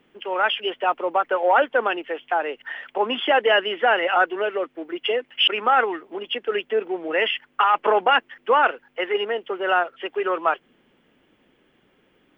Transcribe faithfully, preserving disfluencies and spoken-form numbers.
În orașul este aprobată o altă manifestare. Comisia de avizare a adunărilor publice și primarul municipiului Târgu Mureș a aprobat doar evenimentul de la Secuilor Mari.